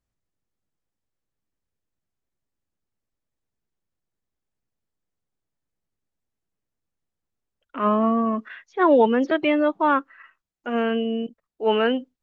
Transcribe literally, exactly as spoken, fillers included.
哦，像我们这边的话，嗯，我们